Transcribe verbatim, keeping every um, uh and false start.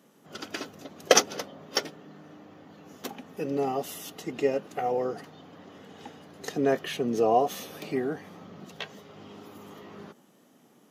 enough to get our connections off here.